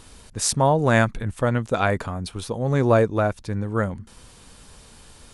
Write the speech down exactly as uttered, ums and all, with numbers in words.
The small lamp in front of the icons was the only light left in the room.